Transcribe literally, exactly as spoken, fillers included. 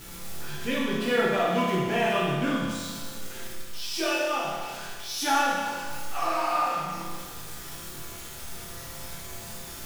They only care about looking bad on the news. Shut up! Shut up!